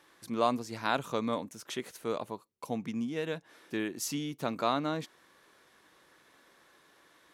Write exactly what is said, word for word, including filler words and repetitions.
aus dem Land, wo sie herkommen und das geschickt für einfach kombinieren. Der Si Tangana ist